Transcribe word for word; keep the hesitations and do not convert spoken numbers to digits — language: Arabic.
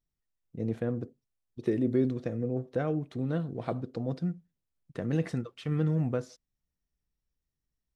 يعني فاهم، بت... بتقلي بيض وتعمله بتاع وتونة وحبة طماطم، تعمل لك سندوتشين منهم بس.